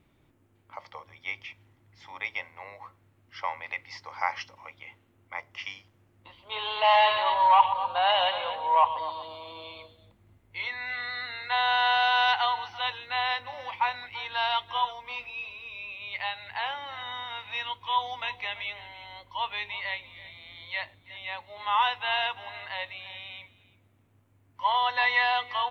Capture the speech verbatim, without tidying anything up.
هفتاد و یک سوره نوح شامل بیست و هشت آیه مکی. بسم الله الرحمن الرحیم. إنا أرسلنا نوحا إلى قومه أن أنذر قومك من قبل أن يأتيهم عذاب أليم. قال يا قوم